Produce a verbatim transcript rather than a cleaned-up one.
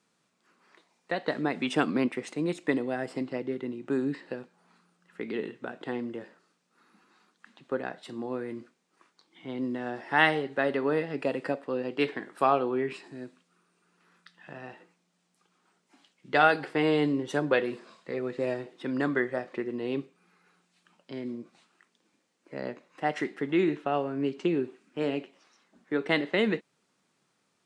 Thought that might be something interesting. It's been a while since I did any booze, so I figured it was about time to to put out some more. And and uh, hi, by the way, I got a couple of different followers. Uh, uh, dog fan somebody. There was uh, some numbers after the name, and uh, Patrick Purdue following me too. Hey, I feel kind of famous.